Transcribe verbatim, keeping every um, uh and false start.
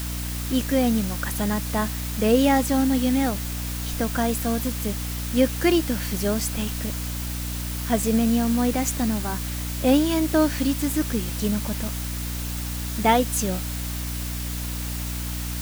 幾重にも重なったレイヤー状の夢を一階層ずつゆっくりと浮上していく。はじめに思い出したのは延々と降り続く雪のこと。大地を